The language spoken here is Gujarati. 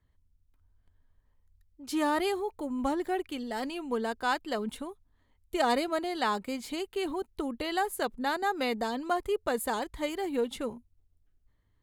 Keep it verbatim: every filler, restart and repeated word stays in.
જ્યારે હું કુંભલગઢ કિલ્લાની મુલાકાત લઉં છું, ત્યારે મને લાગે છે કે હું તૂટેલા સપનાના મેદાનમાંથી પસાર થઈ રહ્યો છું.